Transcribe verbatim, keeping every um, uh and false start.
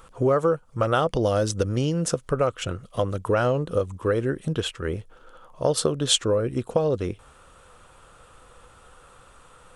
Whoever monopolized the means of production on the ground of greater industry also destroyed equality.